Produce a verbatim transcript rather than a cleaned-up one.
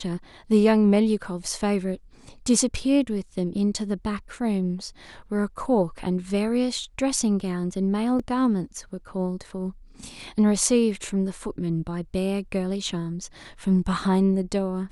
the young Melyukov's favourite, disappeared with them into the back rooms, where a cork and various dressing gowns and male garments were called for, and received from the footman by bare girlish arms from behind the door.